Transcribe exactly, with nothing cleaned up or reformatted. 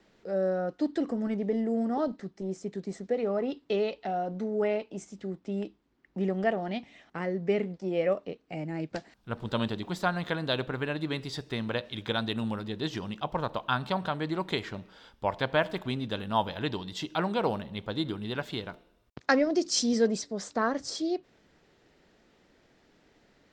uhm, tutto il comune di Belluno, tutti gli istituti superiori e, uhm, due istituti di Longarone, Alberghiero e ENAIP. L'appuntamento di quest'anno in calendario per venerdì venti settembre. Il grande numero di adesioni ha portato anche a un cambio di location. Porte aperte quindi dalle nove alle dodici a Longarone, nei padiglioni della fiera. Abbiamo deciso di spostarci